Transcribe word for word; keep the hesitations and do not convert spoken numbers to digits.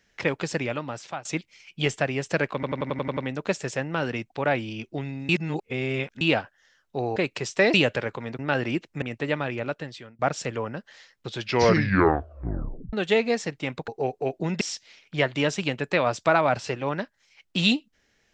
Creo que sería lo más fácil y estarías, te recomiendo que estés en Madrid por ahí un eh, día. O que, que esté día, te recomiendo en Madrid, también te llamaría la atención Barcelona. Entonces yo haría cuando llegues el tiempo o, o un día y al día siguiente te vas para Barcelona y